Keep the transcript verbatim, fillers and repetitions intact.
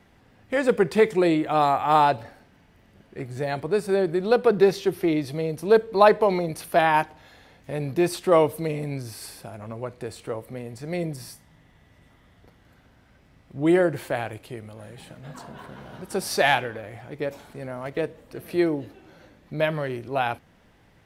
Here's a particularly uh, odd example. This is the lipodystrophies means, lip, lipo means fat, and dystroph means, I don't know what dystroph means. It means weird fat accumulation. That's what it's a Saturday. I get, you know, I get a few memory lapses.